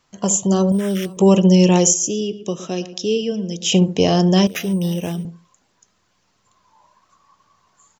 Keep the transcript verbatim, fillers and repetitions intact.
основной сборной России по хоккею на чемпионате мира?